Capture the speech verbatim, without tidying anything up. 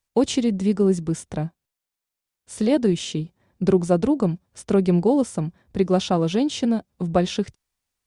Очередь двигалась быстро. Следующий, друг за другом, строгим голосом приглашала женщина в больших